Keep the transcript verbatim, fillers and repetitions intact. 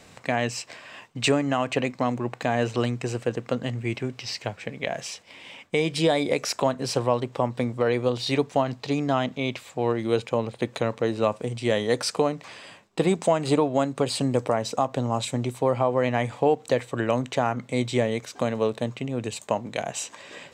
guys. Join now Telegram group, guys. Link is available in video description, guys. A G I X coin is already pumping very well. zero point three nine eight four U S dollars the current price of A G I X coin. three point zero one percent the price up in last twenty-four hours, and I hope that for a long time A G I X coin will continue this pump, guys.